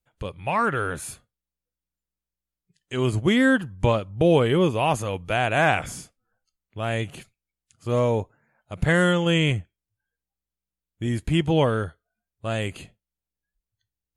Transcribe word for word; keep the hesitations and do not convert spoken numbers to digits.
But Martyrs, it was weird, but boy, it was also badass. Like, so apparently these people are like